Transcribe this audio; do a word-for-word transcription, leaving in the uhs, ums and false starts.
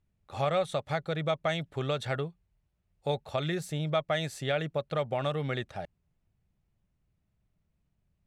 ଘର ସଫା କରିବା ପାଇଁ ଫୁଲଝାଡ଼ୁ, ଓ ଖଲି ସିଇଁବା ପାଇଁ ଶିଆଳିପତ୍ର ବଣରୁ ମିଳିଥାଏ ।